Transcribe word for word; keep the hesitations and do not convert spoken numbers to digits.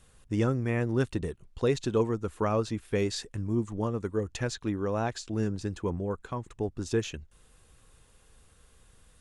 The young man lifted it, placed it over the frowsy face, and moved one of the grotesquely relaxed limbs into a more comfortable position.